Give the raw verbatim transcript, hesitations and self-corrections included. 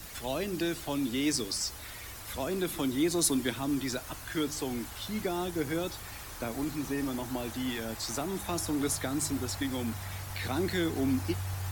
Freunde von Jesus. Freunde von Jesus und wir haben diese Abkürzung KIGA gehört. Da unten sehen wir nochmal die Zusammenfassung des Ganzen. Das ging um Kranke, um